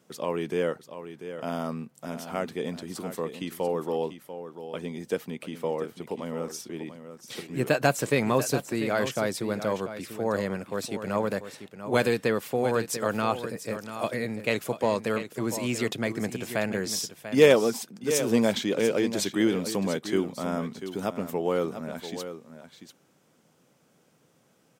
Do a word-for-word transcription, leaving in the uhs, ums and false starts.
It's already there. It's already there. Um, and um, it's hard to get into. He's looking for a key forward role. I think he's definitely a key forward. To put my words, really. Yeah, that, that's the thing. Most of the Irish guys who went over before him, and of course you've been over there, whether they were forwards or not in Gaelic football, they were, it was easier to make them into defenders. Yeah, well, this is the thing. Actually, I, I disagree with him somewhere too. Um, it's been happening for a while, and actually.